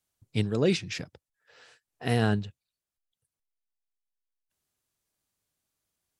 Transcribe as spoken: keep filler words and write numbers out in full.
in relationship. And